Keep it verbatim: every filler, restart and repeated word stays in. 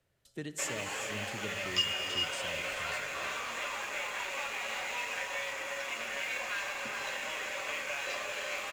fit itself into the big jigsaw puzzle.